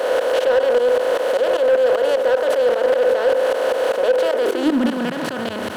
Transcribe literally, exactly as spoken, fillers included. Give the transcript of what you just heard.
ஷாலினி, ஏன் என்னுடைய வரியை தாக்கல் செய்ய மறந்துவிட்டாய்? நேற்று அதை செய்யும்படி உன்னிடம் சொன்னேன்.